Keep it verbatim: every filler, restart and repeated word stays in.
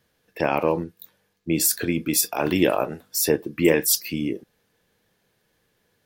teron, mi skribis alian, sed Bjelski